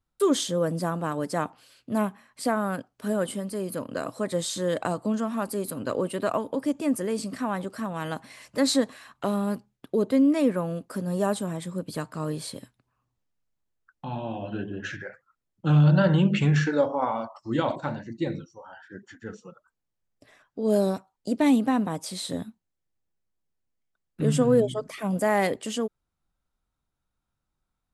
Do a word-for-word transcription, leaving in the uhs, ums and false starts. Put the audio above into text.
速食文章吧，我叫。那像朋友圈这一种的，或者是呃公众号这一种的，我觉得哦 OK，电子类型看完就看完了。但是呃，我对内容可能要求还是会比较高一些。哦，对对，是这样。呃，那您平时的话，主要看的是电子书还是纸质书的？我一半一半吧，其实，比如说我有时候嗯躺在就是